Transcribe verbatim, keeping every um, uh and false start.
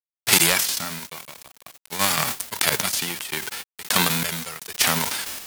P D Fs and blah, blah, blah, blah. Okay, that's YouTube. Become a member of the channel.